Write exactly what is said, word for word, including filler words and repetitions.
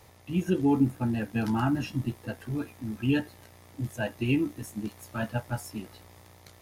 Diese wurden von der birmanischen Diktatur ignoriert, und seitdem ist nichts weiter passiert.